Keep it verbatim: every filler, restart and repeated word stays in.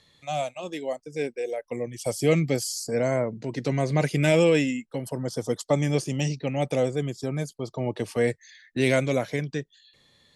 nada, ¿no? Digo, antes de, de la colonización, pues era un poquito más marginado y conforme se fue expandiendo así México, ¿no? A través de misiones, pues como que fue llegando la gente.